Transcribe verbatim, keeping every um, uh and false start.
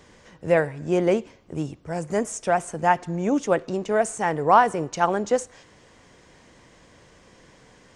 There, Yili, the president stressed that mutual interests and rising challenges